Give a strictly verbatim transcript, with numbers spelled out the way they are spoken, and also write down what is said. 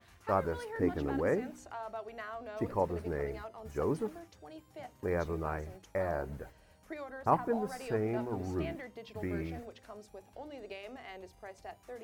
got us really taken away. Since, uh, but we now know she called his name Joseph. Leadonai Ed. Pre-orders How can the same root be? Version, which comes with only the game and is priced at thirty